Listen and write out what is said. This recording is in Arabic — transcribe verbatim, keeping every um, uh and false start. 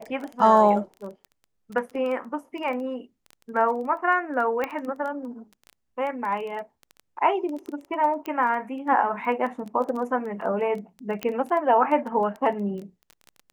اكيد اه. هيأثر. بس بصي يعني، لو مثلا لو واحد مثلا فاهم معايا، عادي مش مشكلة، ممكن اعديها او حاجة عشان خاطر مثلا من الاولاد. لكن مثلا لو واحد هو خدني